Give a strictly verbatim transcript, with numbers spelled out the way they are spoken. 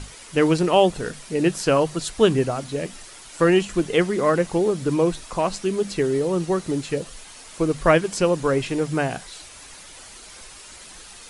There was an altar, in itself a splendid object, furnished with every article of the most costly material and workmanship, for the private celebration of Mass.